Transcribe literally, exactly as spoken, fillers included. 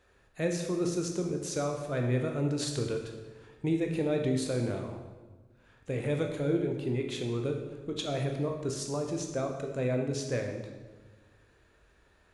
As for the system itself, I never understood it, neither can I do so now. They have a code in connection with it, which I have not the slightest doubt that they understand.